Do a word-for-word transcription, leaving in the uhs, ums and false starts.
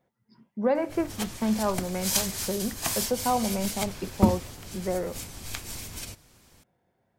Relative to center of momentum strain, the total momentum equals zero.